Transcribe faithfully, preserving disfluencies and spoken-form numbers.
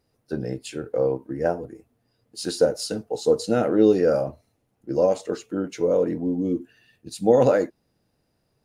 the nature of reality. It's just that simple. So it's not really uh we lost our spirituality, woo woo. It's more like